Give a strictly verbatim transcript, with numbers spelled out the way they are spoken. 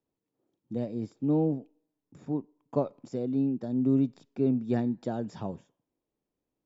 there is no food court selling Tandoori Chicken behind Charles' house